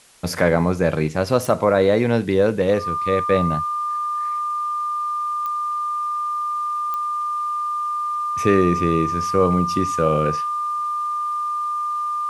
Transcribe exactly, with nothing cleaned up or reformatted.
Nos cagamos de risa. Eso hasta por ahí hay unos videos de eso, qué pena. Sí, sí, eso estuvo muy chistoso.